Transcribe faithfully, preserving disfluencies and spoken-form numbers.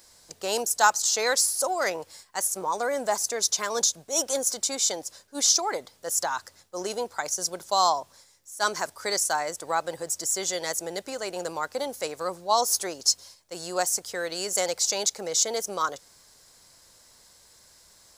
GameStop's shares soaring as smaller investors challenged big institutions who shorted the stock, believing prices would fall. Some have criticized Robinhood's decision as manipulating the market in favor of Wall Street. The U S Securities and Exchange Commission is monitoring.